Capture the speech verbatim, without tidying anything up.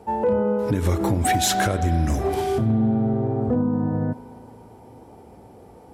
ne va confisca din nou.